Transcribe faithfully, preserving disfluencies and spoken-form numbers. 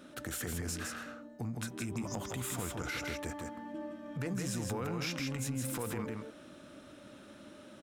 Gefängnis und eben auch die Folterstätte. Wenn Sie so wollen, stehen Sie vor dem